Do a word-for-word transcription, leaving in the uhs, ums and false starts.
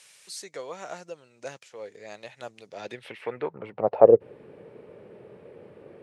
بُصّي جوّها أهدى من دهب شوية، يعني إحنا بنبقى قاعدين في الفندق مش بنتحرك